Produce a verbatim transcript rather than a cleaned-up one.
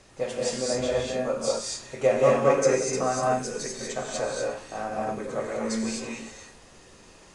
Getting simulation, but again, not a great deal of time in this particular chapter um, that we're covering this week.